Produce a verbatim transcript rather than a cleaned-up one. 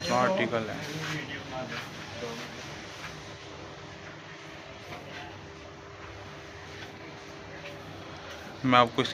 Article है। मैं आपको